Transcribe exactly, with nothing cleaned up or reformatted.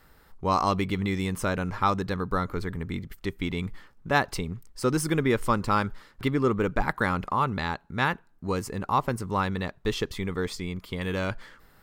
while I'll be giving you the insight on how the Denver Broncos are going to be defeating that team. So this is going to be a fun time. I'll give you a little bit of background on Matt. Matt was an offensive lineman at Bishop's University in Canada,